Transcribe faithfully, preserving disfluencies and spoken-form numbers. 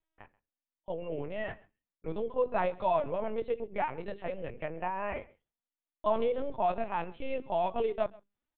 ของหนูเนี่ยหนูต้องเข้าใจก่อนว่ามันไม่ใช่ทุกอย่างที่จะใช้เหมือนกันได้ตอนนี้ทั้งขอสถานที่ขอผลิต